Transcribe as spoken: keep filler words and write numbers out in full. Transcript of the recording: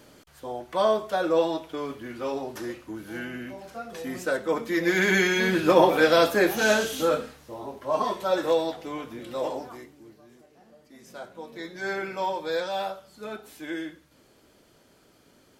Son pantalon tout du long décousu, si ça continue, on verra ses fesses. Son pantalon tout du long décousu, si ça continue, on verra ce dessus.